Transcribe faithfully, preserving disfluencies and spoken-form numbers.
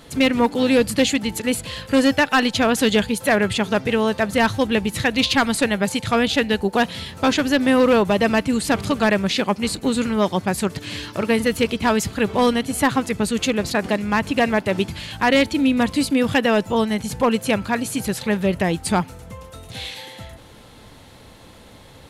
მიერ მოკვლური ოცდაშვიდი წლის როზეტა ყალიჩავას ოჯახის წევრებში ხვდა პირველ ეტაპზე ახლობლების ხედრის ჩამოსვენებას ითხოვენ, შემდეგ უკვე ბავშვებზე მეურვეობა და მათი უსაფრთხო გარემოში ყოფნის უზრუნველყოფას სურთ. ორგანიზაცია კი თავის მხრივ პოლონეთის სახელმწიფოს უჩვენებს, რადგან მათი განმარტებით არაერთი მიმართვის მიუხედავად პოლონეთის პოლიციამ ქალის სიცოცხლე ვერ დაიცვა.